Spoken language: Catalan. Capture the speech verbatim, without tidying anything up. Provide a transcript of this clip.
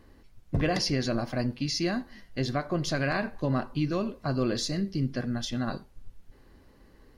Gràcies a la franquícia es va consagrar com a ídol adolescent internacional.